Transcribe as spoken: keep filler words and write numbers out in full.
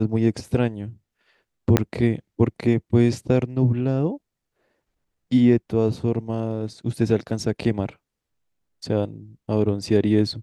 Es muy extraño porque, porque puede estar nublado y de todas formas usted se alcanza a quemar, o sea, a broncear y eso.